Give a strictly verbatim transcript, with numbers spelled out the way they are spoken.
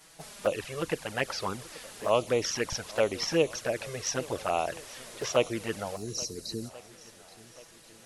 But if you look at the next one, log base six of thirty-six, that can be simplified, just like we did in the last section.